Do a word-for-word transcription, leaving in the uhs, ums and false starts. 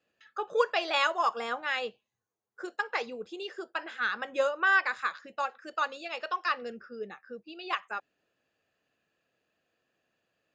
ก็พูดไปแล้วบอกแล้วไงคือตั้งแต่อยู่ที่นี่คือปัญหามันเยอะมากอะค่ะคือตอนคือตอนนี้ยังไงก็ต้องการเงินคืนอะคือพี่ไม่อยากจะ